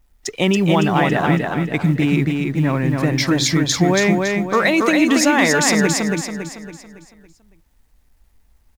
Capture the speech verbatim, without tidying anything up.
Any one any item. item. It can be, be you know, an you adventurous know, toy, toy or anything, or anything you desire. desire. Something, something, something, something, something, something.